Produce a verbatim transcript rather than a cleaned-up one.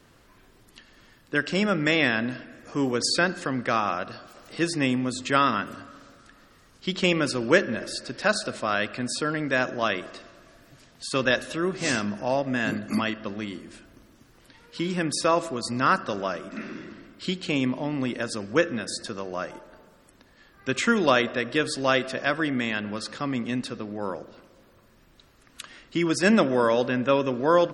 There came a man who was sent from God. His name was John. He came as a witness to testify concerning that light, so that through him all men might believe. He himself was not the light. He came only as a witness to the light. The true light that gives light to every man was coming into the world. He was in the world, and though the world